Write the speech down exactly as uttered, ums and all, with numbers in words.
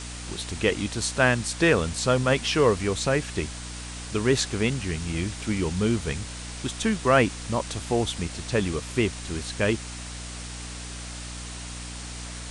was to get you to stand still and so make sure of your safety. The risk of injuring you through your moving was too great not to force me to tell you a fib to escape.